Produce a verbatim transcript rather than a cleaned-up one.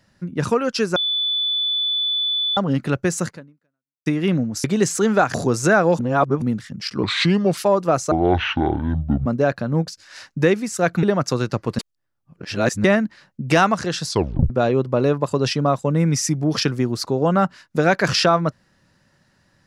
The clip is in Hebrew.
יכול להיות שזה אמרים כלפי שחקנים צעירים ומוס. בגיל עשרים ואחת, חוזה ארוך נראה במינכן, שלושים הופעות ועשרה שערים במנדי הקנוקס, דייביס רק למצות את הפוטנציאל. כן, גם אחרי שסובלו בעיות בלב בחודשים האחרונים, מסיבוך של וירוס קורונה, ורק עכשיו